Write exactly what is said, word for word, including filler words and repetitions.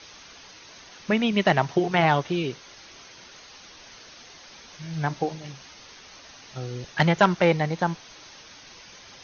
ไม่มีมีแต่น้ำพุแมวพี่น้ำพุแมวเอออันนี้จำเป็นอันนี้จำ